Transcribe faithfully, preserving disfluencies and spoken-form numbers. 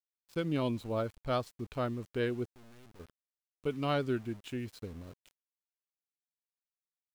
Simeon's wife passed the time of day with her neighbor, but neither did she say much.